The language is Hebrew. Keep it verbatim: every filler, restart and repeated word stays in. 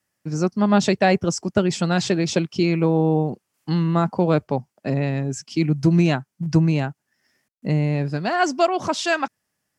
וזאת ממש הייתה ההתרסקות הראשונה שלי, של כאילו, מה קורה פה? זה כאילו דומיה, דומיה. ומאז ברוך השם,